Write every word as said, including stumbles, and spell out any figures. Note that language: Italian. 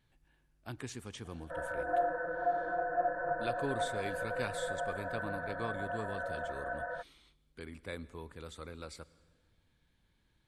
anche se faceva molto freddo. La corsa e il fracasso spaventavano Gregorio due volte al giorno, per il tempo che la sorella sapeva.